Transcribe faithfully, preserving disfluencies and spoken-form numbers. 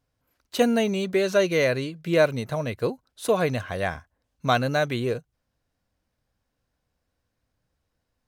चेन्नाईनि बे जायगायारि बियारनि थावनायखौ सहायनो हाया, मानोना बेयो